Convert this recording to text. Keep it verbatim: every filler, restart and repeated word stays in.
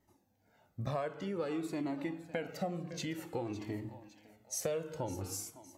भारतीय वायुसेना के प्रथम चीफ कौन थे? Sir Thomas.